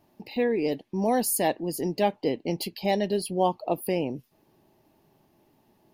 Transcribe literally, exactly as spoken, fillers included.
Period, Morissette was inducted into Canada's Walk of Fame.